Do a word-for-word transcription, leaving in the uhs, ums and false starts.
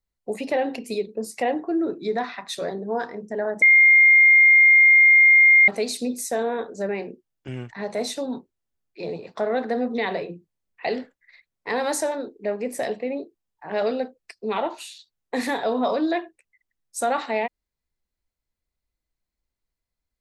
وفي كلام كتير، بس كلام كله يضحك شوية، ان هو انت لو هت- هتعيش مية سنة زمان مم. هتعيشهم، يعني قرارك ده مبني على ايه؟ حلو. انا مثلا لو جيت سألتني هقول لك معرفش او هقول لك صراحة يعني